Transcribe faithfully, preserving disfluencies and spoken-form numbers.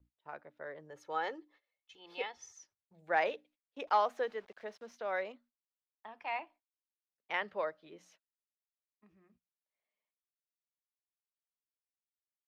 cinematographer in this one. Genius. He, right. He also did The Christmas Story. Okay. And Porky's. Mm-hmm.